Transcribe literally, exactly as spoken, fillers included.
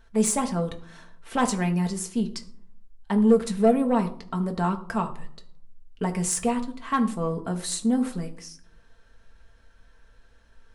They settled, fluttering at his feet, and looked very white on the dark carpet, like a scattered handful of snowflakes.